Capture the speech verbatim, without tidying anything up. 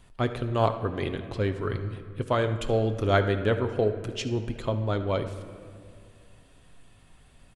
I cannot remain at Clavering if I am told that I may never hope that you will become my wife.